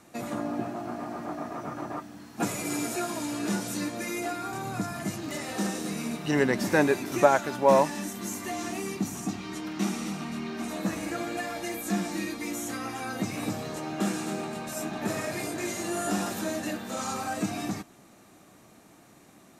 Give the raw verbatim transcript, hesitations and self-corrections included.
You can even extend it to the back as well.